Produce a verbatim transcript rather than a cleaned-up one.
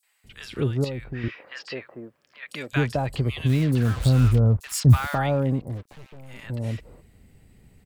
is really, is really to, to is to you know, give, give back, back to the community, to the community in terms of inspiring and, and